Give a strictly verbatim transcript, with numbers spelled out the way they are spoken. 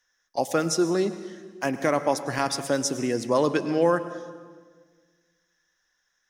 offensively, and Carapaz perhaps offensively as well a bit more.